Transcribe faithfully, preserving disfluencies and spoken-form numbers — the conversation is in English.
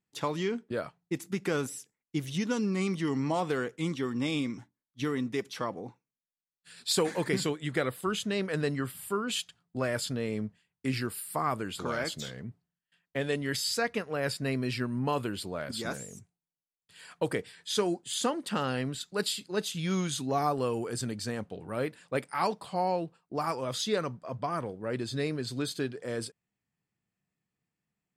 tell you? Yeah. It's because if you don't name your mother in your name, you're in deep trouble. So, okay, so you've got a first name, and then your first last name is your father's Correct. last name. And then your second last name is your mother's last yes. name. Okay, so sometimes let's let's use Lalo as an example, right? Like I'll call Lalo, I'll see on a, a bottle, right? His name is listed as